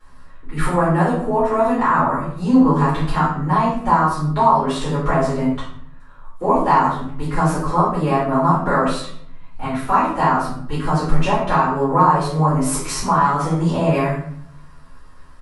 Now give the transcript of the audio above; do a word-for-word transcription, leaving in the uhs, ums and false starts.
Before another quarter of an hour, you will have to count nine thousand dollars to the president. four thousand because the Columbiad will not burst, and five thousand because a projectile will rise more than six miles in the air.